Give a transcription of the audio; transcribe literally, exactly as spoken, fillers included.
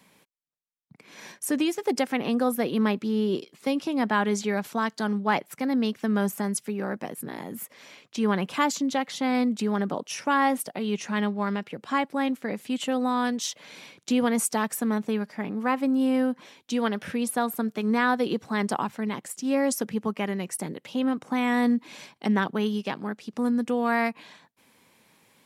So these are the different angles that you might be thinking about as you reflect on what's going to make the most sense for your business. Do you want a cash injection? Do you want to build trust? Are you trying to warm up your pipeline for a future launch? Do you want to stack some monthly recurring revenue? Do you want to pre-sell something now that you plan to offer next year so people get an extended payment plan and that way you get more people in the door?